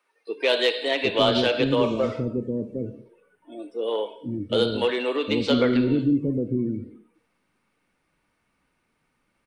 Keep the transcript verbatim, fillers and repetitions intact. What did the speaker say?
तो क्या देखते हैं कि बादशाह के तौर पर तो हज़रत मौलवी नूरुद्दीन साहब बैठे हुए।